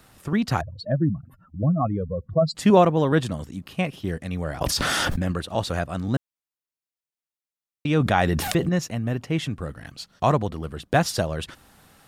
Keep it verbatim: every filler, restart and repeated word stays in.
Three titles every month, one audiobook, plus two Audible originals that you can't hear anywhere else. Members also have unlimited audio-guided fitness and meditation programs. Audible delivers bestsellers